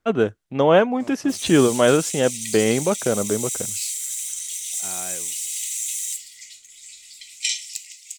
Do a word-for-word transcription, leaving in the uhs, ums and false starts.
Nada. Não é muito esse estilo, mas assim, é bem bacana, bem bacana. Ah, eu